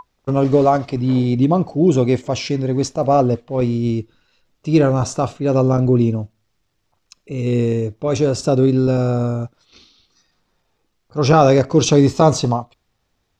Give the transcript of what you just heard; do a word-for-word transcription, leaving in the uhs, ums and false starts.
il gol anche di, di Mancuso che fa scendere questa palla e poi tira una staffilata all'angolino. E poi c'è stato il uh, Crociata che accorcia le distanze, ma